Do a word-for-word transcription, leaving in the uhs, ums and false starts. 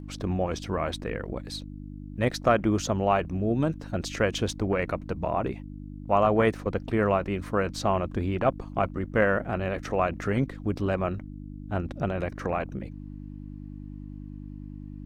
to moisturize the airways. Next, I do some light movement and stretches to wake up the body. While I wait for the Clearlight infrared sauna to heat up, I prepare an electrolyte drink with lemon and an electrolyte mix.